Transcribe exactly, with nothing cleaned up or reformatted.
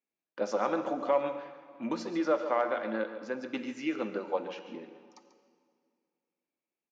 Das Rahmenprogramm muss in dieser Frage eine sensibilisierende Rolle spielen.